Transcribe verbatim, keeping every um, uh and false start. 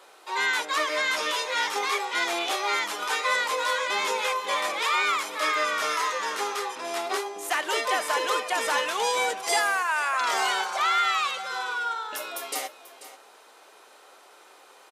Salucha, salucha, salucha.